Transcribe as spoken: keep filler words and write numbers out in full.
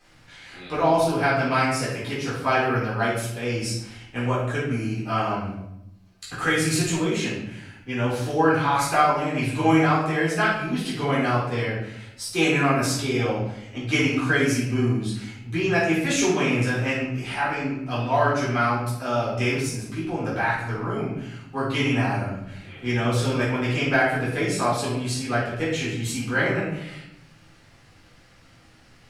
but also have the mindset to get your fighter in the right space in what could be um, a crazy situation. You know, foreign hostile land. He's going out there. He's not used to going out there, standing on a scale and getting crazy boos. Being at the official weigh-ins and, and having a large amount of Davidson's people in the back of the room were getting at him. You know, so like when they came back for the face-off, so when you see like the pictures, you see Brandon.